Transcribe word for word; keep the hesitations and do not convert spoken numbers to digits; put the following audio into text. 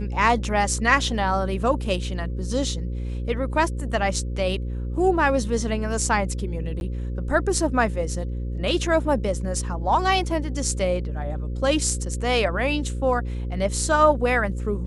address, nationality, vocation, and position. It requested that I state whom I was visiting in the science community, the purpose of my visit, the nature of my business, how long I intended to stay, did I have a place to stay arranged for, and if so, where and through